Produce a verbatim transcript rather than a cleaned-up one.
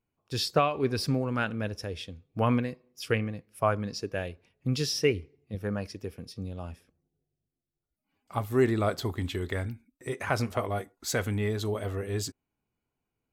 Just start with a small amount of meditation, one minute, three minutes, five minutes a day, and just see if it makes a difference in your life. I've really liked talking to you again. It hasn't felt like seven years or whatever it is.